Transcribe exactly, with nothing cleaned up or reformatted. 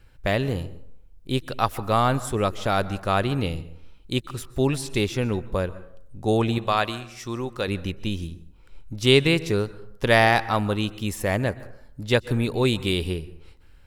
पैह्‌लें, इक अफगान सुरक्षा अधिकारी ने इक पुलस स्टेशन उप्पर गोलीबारी शुरू करी दित्ती ही, जेह्‌दे च त्रै अमरीकी सैनक जख्मी होई गे हे।